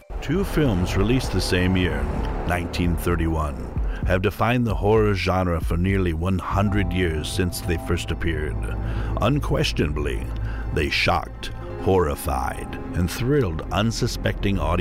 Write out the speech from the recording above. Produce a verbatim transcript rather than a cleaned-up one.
Two films released the same year, nineteen thirty-one, have defined the horror genre for nearly one hundred years since they first appeared. Unquestionably, they shocked, horrified, and thrilled unsuspecting audiences.